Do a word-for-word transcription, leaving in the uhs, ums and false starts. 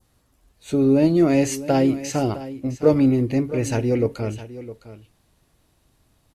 Su dueño es Tai Sa, un prominente empresario local.